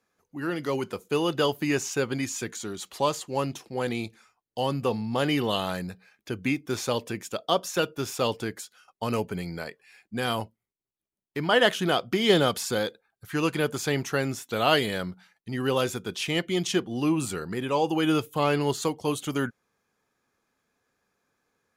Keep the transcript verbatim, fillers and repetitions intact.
We're going to go with the Philadelphia seventy-sixers plus one twenty on the money line to beat the Celtics, to upset the Celtics on opening night. Now, it might actually not be an upset if you're looking at the same trends that I am, and you realize that the championship loser made it all the way to the finals, so close to their